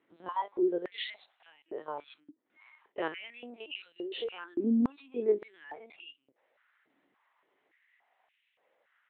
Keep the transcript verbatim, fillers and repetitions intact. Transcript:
mal unsere Geschäftszeiten erreichen. Daher nehmen wir Ihre Wünsche gerne multidimensional entgegen.